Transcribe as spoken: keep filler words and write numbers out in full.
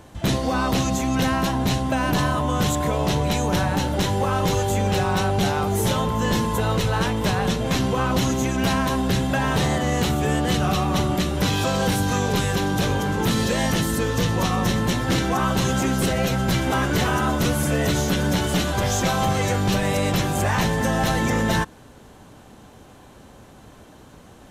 Why would you lie about how much coal you have? Why would you lie about something dumb like that? Why would you lie about anything at all? First the window, then it's to the wall. Why would you take my conversations? Show your pain, act the